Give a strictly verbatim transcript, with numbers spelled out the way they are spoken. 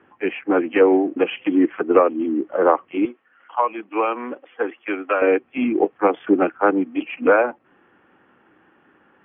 پێشمەرگە و لەشکری فدرالی عێراقی. خاڵی دووەم سەرکردایەتی ئۆپراسیۆنەکانی دیجلە